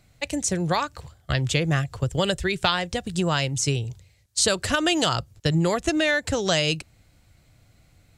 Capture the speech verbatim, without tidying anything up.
Atkinson Rock. I'm J Mac with one oh three point five W I M C. So coming up, the North America leg